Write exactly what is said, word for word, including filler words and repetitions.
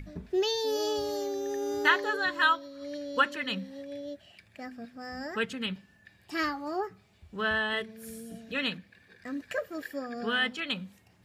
Me. That doesn't help. What's your name? Christopher. What's your name? Towel. What's your name? I'm Christopher. What's your name?